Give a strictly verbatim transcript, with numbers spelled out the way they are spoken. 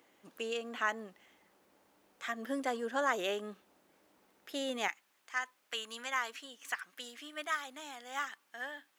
ปีเองทันทันเพิ่งจะอายุเท่าไหร่เองพี่เนี่ยถ้าปีนี้ไม่ได้พี่อีกสามปีพี่ไม่ได้แน่เลยอะเออ